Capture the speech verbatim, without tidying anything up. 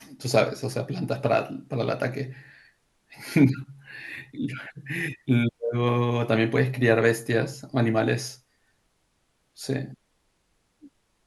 Tú sabes, o sea, plantas para, para el ataque. Y luego también puedes criar bestias o animales. Sí.